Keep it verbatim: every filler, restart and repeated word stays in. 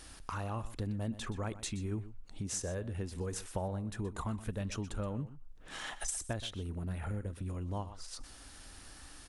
"I often meant to write to you," he said, his voice falling to a confidential tone, "especially when I heard of your loss.